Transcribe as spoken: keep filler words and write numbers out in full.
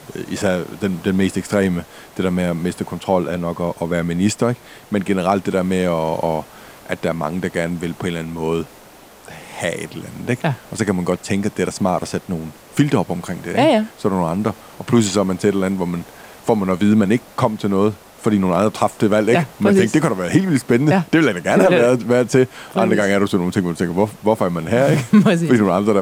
især den, den mest ekstreme, det der med at miste kontrol, er nok at, at være minister, ikke? Men generelt det der med, at, at, at der er mange, der gerne vil på en eller anden måde have et eller andet, ikke? Ja. Og så kan man godt tænke, at det er da smart at sætte nogle filter op omkring det, ikke? Ja, ja. Så er der nogle andre. Og pludselig så er man til et eller andet, hvor man får man at vide, at man ikke kom til noget, fordi nogle andre træffede det valg, ikke? Ja, man tænkte, det kunne da være helt vildt spændende. Ja. Det ville jeg da gerne have været, været til. Og andre gange er du så nogle ting, hvor du tænker, hvor, hvorfor er man her, ikke? Fordi nogle andre, der